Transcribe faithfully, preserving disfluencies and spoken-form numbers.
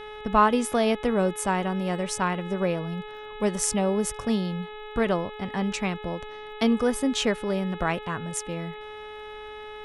The bodies lay at the roadside on the other side of the railing, where the snow was clean, brittle, and untrampled, and glistened cheerfully in the bright atmosphere.